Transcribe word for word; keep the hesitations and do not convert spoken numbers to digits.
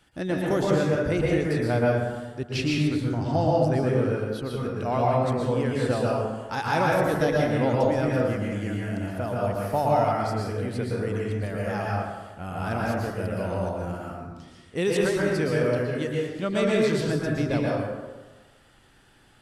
And of course, you have the Patriots, you have the Chiefs with Mahomes. They were the, sort of the darlings of the year. So I, I don't forget that game at all. To me, that was the game of the year in the N F L by far. Obviously, like you said, the ratings bear out. Uh, I don't forget that at all. Um, it is crazy too. You know, maybe it's just meant to be that way.